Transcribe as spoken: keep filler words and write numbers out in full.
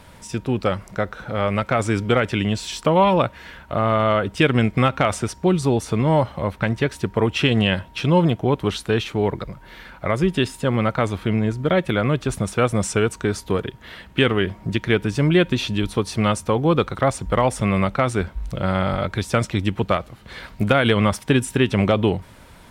Института как наказа избирателей не существовало. Термин «наказ» использовался, но в контексте поручения чиновнику от вышестоящего органа. Развитие системы наказов именно избирателя, оно тесно связано с советской историей. Первый декрет о земле тысяча девятьсот семнадцатого года как раз опирался на наказы крестьянских депутатов. Далее у нас в тысяча девятьсот тридцать третьем году